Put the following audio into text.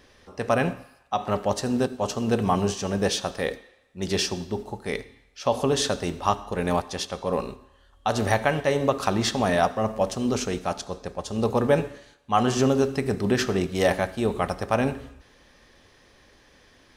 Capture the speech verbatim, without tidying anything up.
করতে পারেন আপনার পছন্দের পছন্দের মানুষজনেদের সাথে নিজের সুখ দুঃখকে সকলের সাথেই ভাগ করে নেওয়ার চেষ্টা করুন। আজ ভ্যাকান্ট টাইম বা খালি সময়ে আপনারা পছন্দসই কাজ করতে পছন্দ করবেন। মানুষজনদের থেকে দূরে সরে গিয়ে একাকীও কাটাতে পারেন।